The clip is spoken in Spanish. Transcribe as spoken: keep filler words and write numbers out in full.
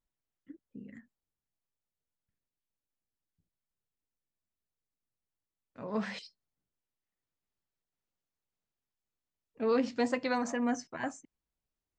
Ya. Uy, uy, pensé que iba a ser más fácil.